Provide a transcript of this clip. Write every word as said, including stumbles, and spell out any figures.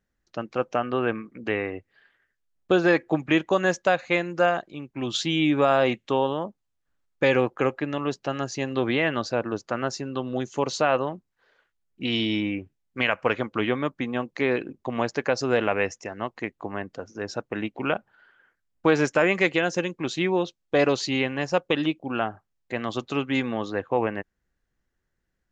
Están tratando de, de, pues de cumplir con esta agenda inclusiva y todo, pero creo que no lo están haciendo bien, o sea, lo están haciendo muy forzado. Y mira, por ejemplo, yo mi opinión que, como este caso de La Bestia, ¿no? Que comentas de esa película, pues está bien que quieran ser inclusivos, pero si en esa película que nosotros vimos de jóvenes